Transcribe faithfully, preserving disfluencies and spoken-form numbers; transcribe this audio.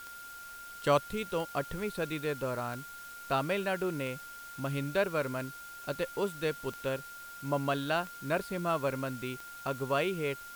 ਚੌਥੀ ਤੋਂ ਅੱਠਵੀਂ ਸਦੀ ਦੇ ਦੌਰਾਨ, ਤਾਮਿਲਨਾਡੂ ਨੇ ਮਹਿੰਦਰਵਰਮਨ ਅਤੇ ਉਸ ਦੇ ਪੁੱਤਰ ਮਮੱਲਾ ਨਰਸਿਮਹਾਵਰਮਨ ਦੀ ਅਗਵਾਈ ਹੇਠ